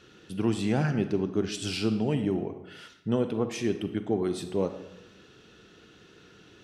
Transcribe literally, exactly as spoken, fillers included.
с друзьями, ты вот говоришь, с женой его. Ну, это вообще тупиковая ситуация.